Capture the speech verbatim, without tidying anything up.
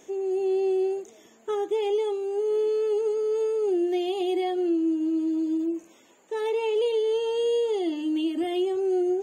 അകലും നേരം കരളിൽ നിറയും